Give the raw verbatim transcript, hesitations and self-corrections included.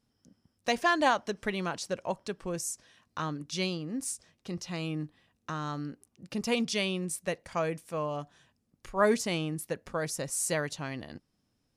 they found out that pretty much that octopus um, genes contain um, contain genes that code for proteins that process serotonin.